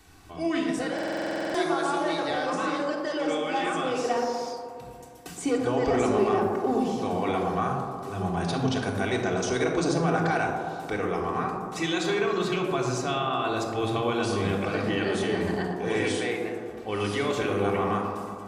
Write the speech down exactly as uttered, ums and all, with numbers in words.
Uy, ese no, pero la mamá, no, la mamá, la mamá echa mucha cantaleta. La suegra pues hace mala cara, pero la mamá. Si la suegra uno se lo pasas a la esposa o a la novia para que ella lo lleve. Eh, o lo lleva o se lo da la mamá.